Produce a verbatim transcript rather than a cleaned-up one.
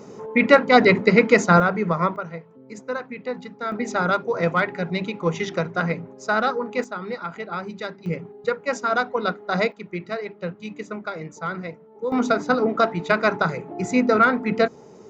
Peter क्या देखते हैं कि सारा भी वहाँ पर है। इस तरह पीटर जितना भी सारा को अवॉइड करने की कोशिश करता है, सारा उनके सामने आखिर आ ही जाती है। जबकि सारा को लगता है कि पीटर एक टर्की किस्म का इंसान है, वो मुसलसल उनका पीछा करता है। इसी दौरान पीटर